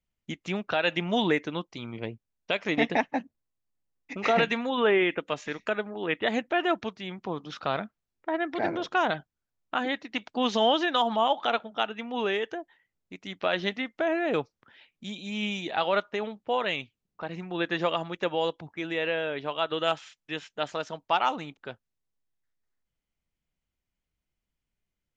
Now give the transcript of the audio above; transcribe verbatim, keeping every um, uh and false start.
e tinha um cara de muleta no time, velho. Tu acredita? Um cara de muleta, parceiro. Um cara de muleta. E a gente perdeu pro time, pô, dos caras. Perdemos pro time dos Cara, caras. A gente, tipo, com os onze normal, o cara com cara de muleta. E, tipo, a gente perdeu. E, e agora tem um porém. O cara de muleta jogava muita bola porque ele era jogador da, da seleção paralímpica.